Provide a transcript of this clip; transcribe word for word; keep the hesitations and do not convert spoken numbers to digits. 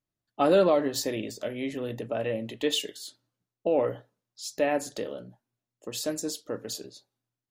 Other larger cities are usually divided into districts, or "stadsdelen", for census purposes.